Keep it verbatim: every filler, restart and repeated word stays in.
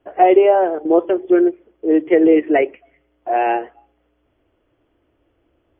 idea most of students will tell is like uh,